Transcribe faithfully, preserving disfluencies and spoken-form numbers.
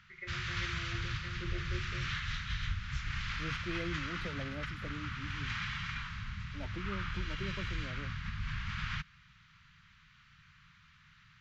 Es que hay muchas, la verdad sí estaría difícil. La tuya, tú, la tuya ¿cuál sería? A ver.